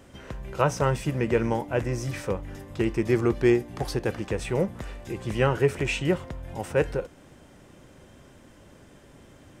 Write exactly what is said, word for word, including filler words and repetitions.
grâce à un film également adhésif qui a été développé pour cette application et qui vient réfléchir en fait